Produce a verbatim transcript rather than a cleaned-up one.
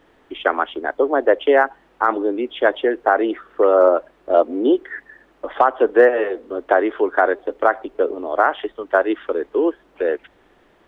ieșea mașina. Tocmai de aceea am gândit și acel tarif uh, uh, mic față de tariful care se practică în oraș. Este un tarif redus de